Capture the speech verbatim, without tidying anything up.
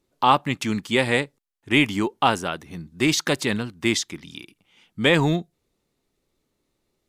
आपने ट्यून किया है रेडियो आजाद हिंद, देश का चैनल देश के लिए। मैं हूं